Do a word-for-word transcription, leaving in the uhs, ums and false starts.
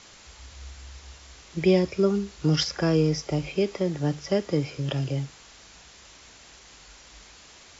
Биатлон, мужская эстафета, двадцатое февраля.